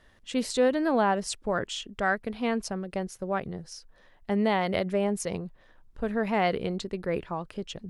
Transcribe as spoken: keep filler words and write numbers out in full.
She stood in the latticed porch, dark and handsome against the whiteness, and then, advancing, put her head into the great hall kitchen.